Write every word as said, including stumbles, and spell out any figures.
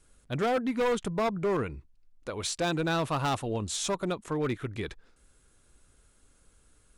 And round he goes to Bob Doran, that was standing out for half a one, sucking up for what he could get.